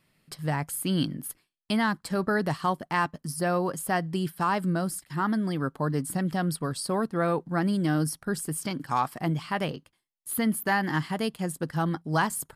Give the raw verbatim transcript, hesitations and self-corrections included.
to vaccines. In October, the health app Zoe said the five most commonly reported symptoms were sore throat, runny nose, persistent cough, and headache. Since then, a headache has become less